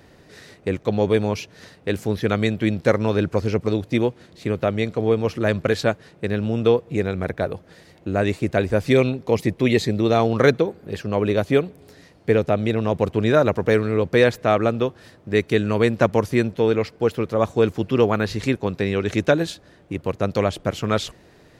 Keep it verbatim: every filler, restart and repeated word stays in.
el cómo vemos el funcionamiento interno del proceso productivo, sino también cómo vemos la empresa en el mundo y en el mercado. La digitalización constituye sin duda un reto, es una obligación, pero también una oportunidad. La propia Unión Europea está hablando de que el noventa por ciento de los puestos de trabajo del futuro van a exigir contenidos digitales y, por tanto, las personas